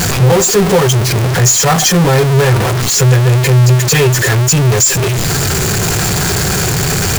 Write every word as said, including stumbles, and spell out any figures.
Most importantly, I structure my memoir so that I can dictate continuously.